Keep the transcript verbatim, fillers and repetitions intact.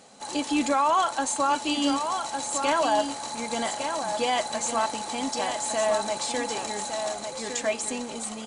If you draw a sloppy, draw a sloppy scallop, you're going to get a sloppy pen touch, so make sure that your, your tracing is neat.